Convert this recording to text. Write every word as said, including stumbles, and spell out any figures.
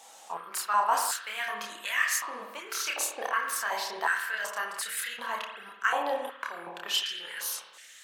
Und zwar, was wären die ersten, winzigsten Anzeichen dafür, dass deine Zufriedenheit um einen Punkt gestiegen ist?